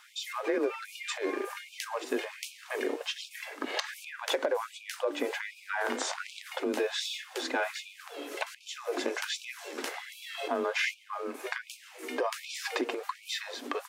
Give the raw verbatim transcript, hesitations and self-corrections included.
I'll leave it to watch this video, maybe watch this video. Check out the blockchain trading plans through this this guy's video. It looks interesting. I'm not sure I'm done taking quizzes, but